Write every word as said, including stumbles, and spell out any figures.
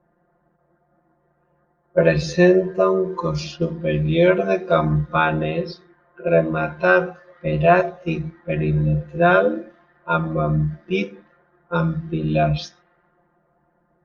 Presenta un cos superior de campanes rematat per àtic perimetral amb ampit amb pilastra.